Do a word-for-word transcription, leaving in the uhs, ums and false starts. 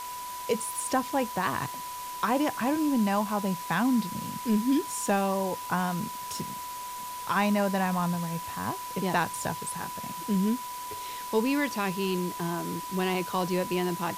it's stuff like that. I, did, I don't even know how they found me. Mm-hmm. So um, to, I know that I'm on the right path if yeah. that stuff is happening. Mm-hmm. Well, we were talking um, when I had called you at the end of the podcast